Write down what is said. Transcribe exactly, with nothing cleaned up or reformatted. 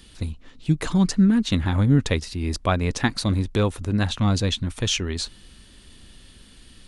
You can't imagine how irritated he is by the attacks on his bill for the nationalisation of fisheries.